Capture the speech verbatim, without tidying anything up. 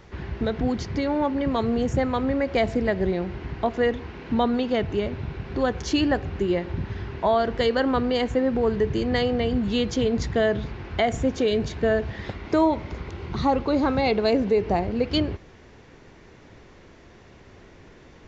मैं पूछती हूँ अपनी मम्मी से, मम्मी मैं कैसी लग रही हूँ, और फिर मम्मी कहती है तू अच्छी लगती है। और कई बार मम्मी ऐसे भी बोल देती है नहीं नहीं ये चेंज कर, ऐसे चेंज कर। तो हर कोई हमें एडवाइस देता है, लेकिन